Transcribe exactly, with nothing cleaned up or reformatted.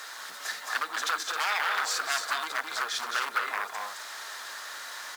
And it was just hours after the opposition Labour Party